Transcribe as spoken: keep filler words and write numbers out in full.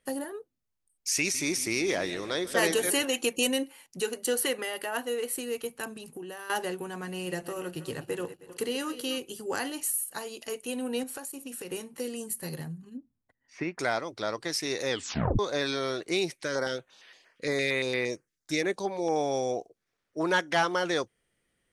Instagram. Sí, sí, sí, hay una O sea, yo diferencia. sé de que tienen, yo, yo sé, me acabas de decir de que están vinculadas de alguna manera, todo lo que quieras, pero creo que igual es, hay, hay- tiene un énfasis diferente el Instagram. ¿M? Sí, claro, claro que sí. El, el Instagram eh, tiene como una gama de opciones